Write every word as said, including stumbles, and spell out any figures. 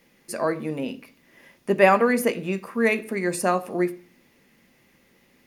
are unique. The boundaries that you create for yourself reflect